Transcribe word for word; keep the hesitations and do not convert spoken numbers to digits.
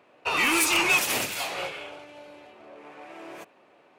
友人が